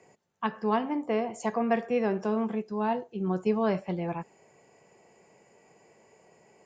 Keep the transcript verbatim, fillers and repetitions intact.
Actualmente se ha convertido en todo un ritual y motivo de celebración.